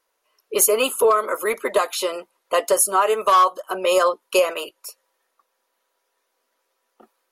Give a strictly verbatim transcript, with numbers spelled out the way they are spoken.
is any form of reproduction that does not involve a male gamete.